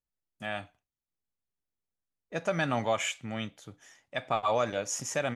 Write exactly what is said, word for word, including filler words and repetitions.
É. Eu também não gosto muito. Epá, olha, sinceramente.